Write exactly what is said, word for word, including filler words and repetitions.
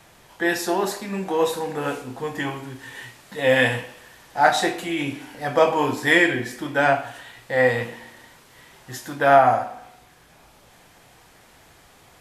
Pessoas que não gostam do, do conteúdo, é, acham que é baboseiro estudar, é, estudar